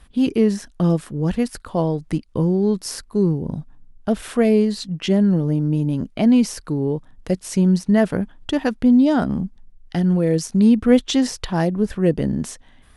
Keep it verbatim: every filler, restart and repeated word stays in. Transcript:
He is of what is called the old school, a phrase generally meaning any school that seems never to have been young, and wears knee breeches tied with ribbons.